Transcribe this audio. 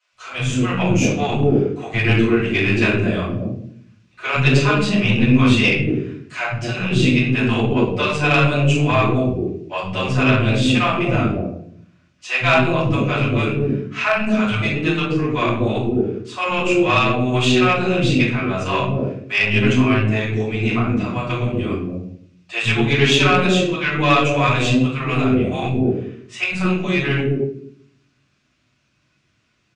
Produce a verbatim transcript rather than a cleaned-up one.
그러면 숨을 멈추고 고개를 돌리게 되지 않나요? 그런데 참 재미있는 것이 같은 음식인데도 어떤 사람은 좋아하고 어떤 사람은 싫어합니다. 제가 아는 어떤 가족은 한 가족인데도 불구하고 서로 좋아하고 싫어하는 음식이 달라서 메뉴를 정할 때 고민이 많다고 하더군요. 돼지고기를 싫어하는 식구들과 좋아하는 식구들로 나뉘고 생선구이를